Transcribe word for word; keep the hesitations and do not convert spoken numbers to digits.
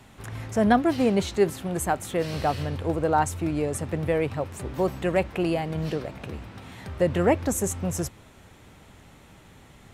So a number of the initiatives from the South Australian government over the last few years have been very helpful, both directly and indirectly. The direct assistance is